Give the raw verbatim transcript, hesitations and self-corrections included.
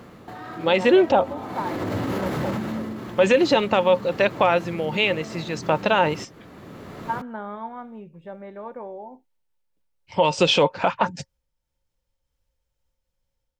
Mas ele não tá. Mas ele já não tava até quase morrendo esses dias pra trás? Ah, não, amigo, já melhorou. Nossa, chocado.